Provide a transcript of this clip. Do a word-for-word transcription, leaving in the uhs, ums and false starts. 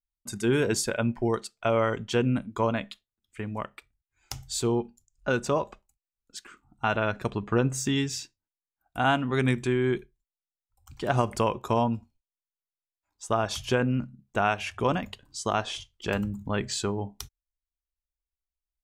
to do is to import our Gingonic framework. So at the top, let's add a couple of parentheses, and we're going to do github.com slash gin dash gonic slash gin, like so.